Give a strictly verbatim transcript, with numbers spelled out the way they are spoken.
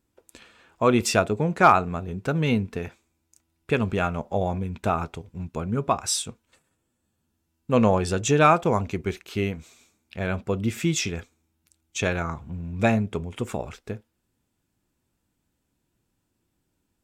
Ho iniziato con calma, lentamente, piano piano ho aumentato un po' il mio passo. Non ho esagerato, anche perché era un po' difficile, c'era un vento molto forte.